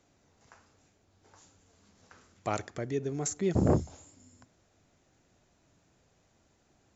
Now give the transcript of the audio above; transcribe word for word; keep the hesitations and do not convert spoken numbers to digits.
парк победы в москве